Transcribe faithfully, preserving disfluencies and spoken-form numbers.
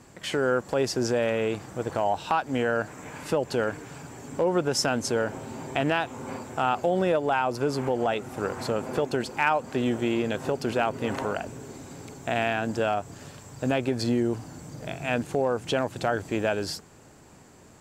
Picture places a, what they call a hot mirror filter over the sensor, and that uh, only allows visible light through. So it filters out the U V and it filters out the infrared. And, uh, and that gives you, and for general photography, that is